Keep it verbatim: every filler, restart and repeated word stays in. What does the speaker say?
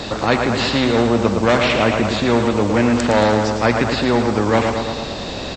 I could see over the brush, I could see over the windfalls, I could see over the rough